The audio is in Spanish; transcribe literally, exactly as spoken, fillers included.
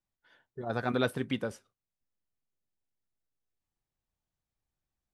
Le va sacando las tripitas.